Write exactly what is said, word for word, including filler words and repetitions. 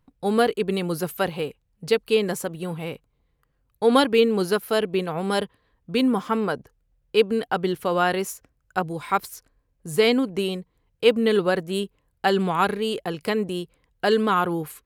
عمر ابن مظفر ہے جبکہ نسب یوں ہے عمر بن مظفر بن عمر بن محمد ابن ابی الفوارس ابو حفص زین الدین ابن الوردی المعری الکندی المعروف